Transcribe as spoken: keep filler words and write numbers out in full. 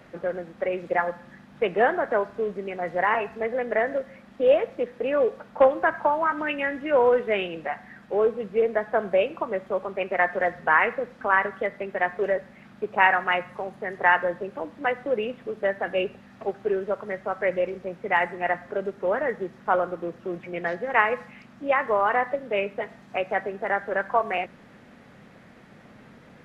em torno de três graus, chegando até o sul de Minas Gerais, mas lembrando que esse frio conta com a manhã de hoje ainda. Hoje o dia ainda também começou com temperaturas baixas, claro que as temperaturas ficaram mais concentradas em pontos mais turísticos. Dessa vez o frio já começou a perder intensidade em áreas produtoras, isso falando do sul de Minas Gerais, e agora a tendência é que a temperatura comece